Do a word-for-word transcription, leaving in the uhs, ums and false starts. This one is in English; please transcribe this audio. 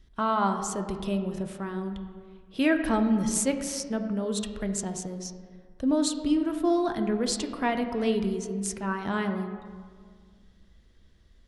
"Ah," said the king with a frown, "here come the six snub-nosed princesses, the most beautiful and aristocratic ladies in Sky Island."